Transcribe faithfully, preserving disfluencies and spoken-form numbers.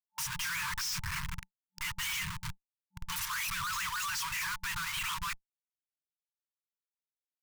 the tracks. And then, before you even really realize what happened, I, you know, like,